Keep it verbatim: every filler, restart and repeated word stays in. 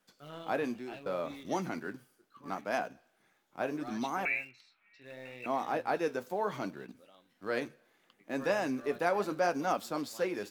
Um, I didn't do I the one hundred. Not bad. I didn't do the mile. Today no, I, I did the four hundred, but, um, right? And then, if that wasn't bad enough, some sadist